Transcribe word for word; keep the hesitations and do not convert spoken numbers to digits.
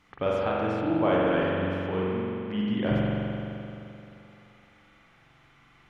Was hattest du weiterhin mit Folgen wie die Erfindung